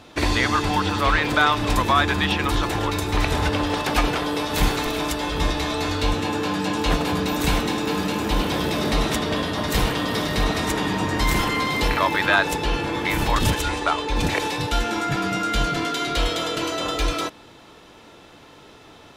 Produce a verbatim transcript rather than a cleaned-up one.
Naval forces are inbound to provide additional support. Copy that. Reinforcements inbound.